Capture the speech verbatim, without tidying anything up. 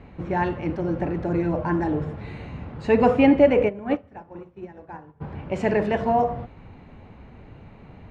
en todo el territorio andaluz. Soy consciente de que nuestra policía local es el reflejo